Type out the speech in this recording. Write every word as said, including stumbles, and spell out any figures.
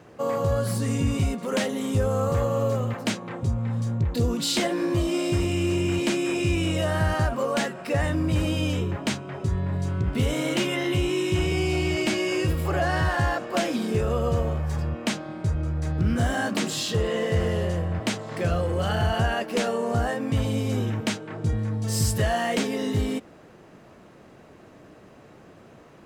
Слезы прольет тучами, облаками, перелив пропоет на душе колоколами стаи.